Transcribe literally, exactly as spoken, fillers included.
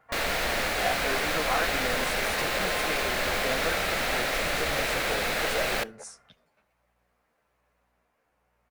After legal arguments, the statement stated that Lambert complaints was admissible as evidence.